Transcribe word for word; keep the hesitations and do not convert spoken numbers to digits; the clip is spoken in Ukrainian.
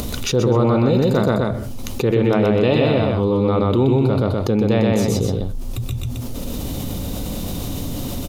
Червона нитка – керівна ідея, головна думка, тенденція.